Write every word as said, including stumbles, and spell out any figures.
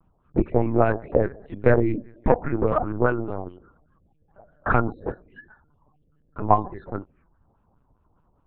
became like a, a very popular and well-known concept among his country.